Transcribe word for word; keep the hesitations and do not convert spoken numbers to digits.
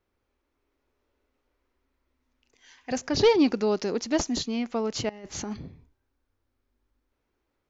Расскажи анекдоты, у тебя смешнее получается.